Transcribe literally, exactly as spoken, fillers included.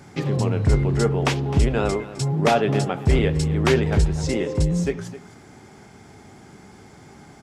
If you want to dribble, dribble, you know, riding in my Fiat, you really have to see it. Six.